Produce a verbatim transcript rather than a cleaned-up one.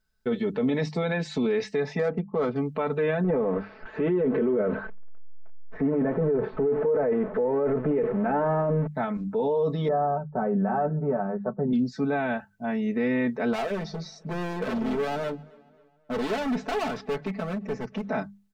Pero yo también estuve en el sudeste asiático hace un par de años. Sí, ¿en qué lugar? Sí, mira que yo estuve por ahí, por Vietnam, Camboya, Tailandia, esa península ahí de, al lado de esos, de arriba, arriba donde estabas, prácticamente, cerquita.